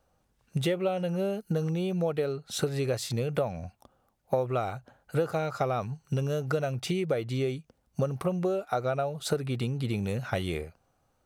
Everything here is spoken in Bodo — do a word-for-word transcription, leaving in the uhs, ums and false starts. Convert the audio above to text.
जेब्ला नोङो नोंनि मडेल सोरजिगासिनो दं, अब्ला रोखा खालाम नोङो गोनांथि बायदियै मोनफ्रोमबो आगानाव सोरगिदिं गिदिंनो हायो।